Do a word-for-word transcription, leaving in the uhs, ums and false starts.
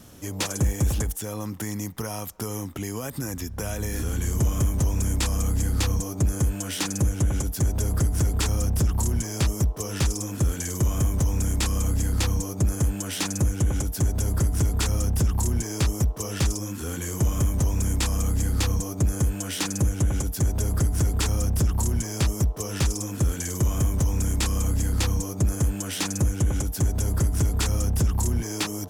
Ебали, если в целом ты не прав, то плевать на детали. Заливаем полный бак, я холодная машина, жижа цвета как закат циркулирует по жилам. Заливаем полный бак, я холодная машина, жижа цвета как закат циркулирует по жилам. Заливаем полный бак, я холодная машина, жижа цвета как закат циркулирует по жилам. Заливаем полный бак, я холодная машина, жижа цвета как закат циркулирует